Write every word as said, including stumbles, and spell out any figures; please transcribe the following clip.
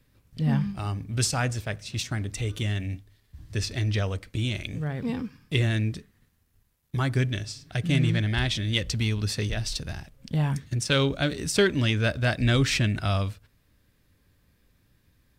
Yeah. Um, besides the fact that she's trying to take in this angelic being. Right. Yeah. And my goodness, I can't mm-hmm. even imagine, and yet to be able to say yes to that. Yeah. And so I mean, certainly that, that notion of